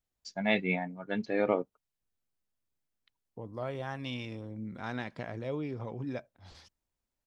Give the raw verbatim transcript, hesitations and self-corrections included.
السنة دي يعني، ولا أنت إيه رأيك؟ والله يعني انا كاهلاوي هقول لا.